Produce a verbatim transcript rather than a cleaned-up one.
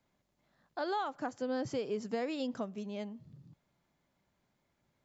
a lot of customers said it's very inconvenient